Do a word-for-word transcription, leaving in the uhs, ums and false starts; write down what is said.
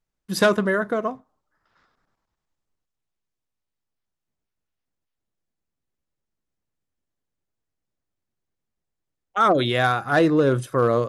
South America at all? Oh yeah, I lived for a,